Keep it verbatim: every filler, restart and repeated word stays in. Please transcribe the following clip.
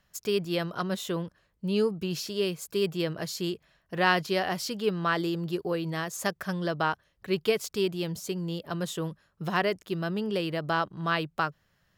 stadium ꯑꯃꯁꯨꯡ new VCA stadium ꯑꯁꯤ ꯔꯥꯖ꯭ꯌ ꯑꯁꯤꯒꯤ ꯃꯥꯂꯦꯝꯒꯤ ꯑꯣꯏꯅ ꯁꯛꯈꯪꯂꯕ ꯀ꯭ꯔꯤꯀꯦꯠ ꯁ꯭ꯇꯦꯗꯤꯌꯝꯁꯤꯡꯅꯤ ꯑꯃꯁꯨꯡ ꯚꯥꯔꯠꯀꯤ ꯃꯃꯤꯡ ꯂꯩꯔꯕ ꯃꯥꯏꯄꯥꯛ